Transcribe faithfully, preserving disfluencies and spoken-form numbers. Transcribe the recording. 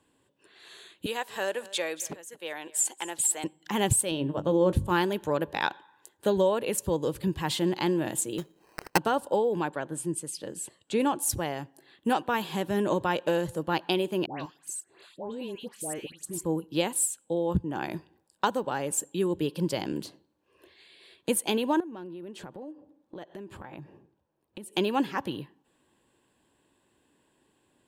You have heard of Job's perseverance and have, sent, and have seen what the Lord finally brought about. The Lord is full of compassion and mercy. Above all, my brothers and sisters, do not swear, not by heaven or by earth or by anything else. All you need to say is simple yes or no. Otherwise, you will be condemned. Is anyone among you in trouble? Let them pray. Is anyone happy?